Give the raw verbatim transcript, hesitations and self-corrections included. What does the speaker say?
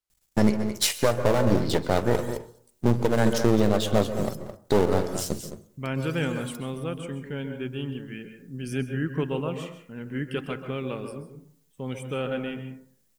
Hani çiftler falan gelecek abi. Muhtemelen çoğu yanaşmaz buna. Doğru, haklısın. Bence de yanaşmazlar çünkü hani dediğin gibi bize büyük odalar, hani büyük yataklar lazım. Sonuçta hani